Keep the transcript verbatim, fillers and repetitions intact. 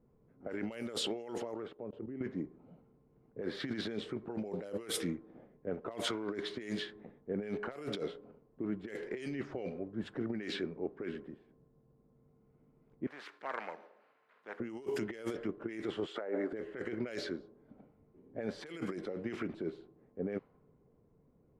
I remind us all of our responsibility as citizens to promote diversity and cultural exchange and encourage us to reject any form of discrimination or prejudice. It is paramount that we work together to create a society that recognizes and celebrates our differences and